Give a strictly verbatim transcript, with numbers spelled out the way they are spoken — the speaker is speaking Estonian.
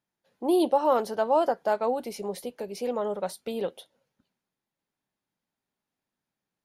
Nii paha on seda vaadata, aga uudishimust ikkagi silmanurgast piilud.